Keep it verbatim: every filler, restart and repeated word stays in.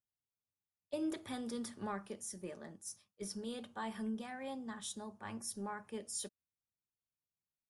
Independent market surveillance is made by Hungarian National Bank's Market Surveillance.